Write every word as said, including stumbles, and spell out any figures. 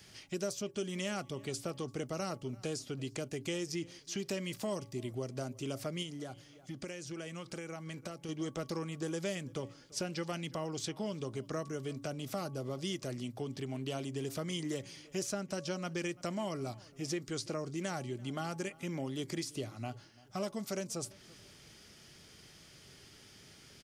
ed ha sottolineato che è stato preparato un testo di catechesi sui temi forti riguardanti la famiglia. Il presule ha inoltre rammentato i due patroni dell'evento, San Giovanni Paolo secondo, che proprio vent'anni fa dava vita agli incontri mondiali delle famiglie, e Santa Gianna Beretta Molla, esempio straordinario di madre e moglie cristiana. Alla conferenza